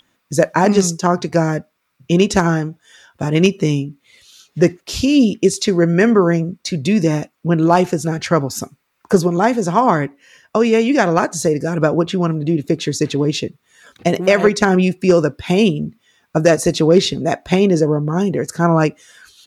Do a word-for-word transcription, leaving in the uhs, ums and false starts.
is that I just mm. talk to God anytime about anything. The key is to remembering to do that when life is not troublesome. Because when life is hard, oh yeah, you got a lot to say to God about what you want him to do to fix your situation. And right. every time you feel the pain of that situation, that pain is a reminder. It's kind of like